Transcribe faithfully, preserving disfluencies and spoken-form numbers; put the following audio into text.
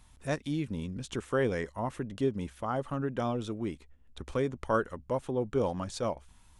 That evening, Mister Fraley offered to give me five hundred dollars a week to play the part of Buffalo Bill myself.